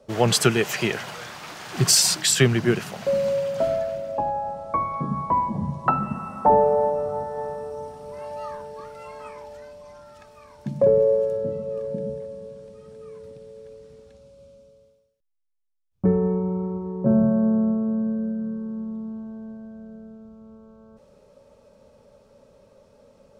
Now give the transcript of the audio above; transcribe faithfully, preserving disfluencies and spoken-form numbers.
who wants to live here. It's extremely beautiful.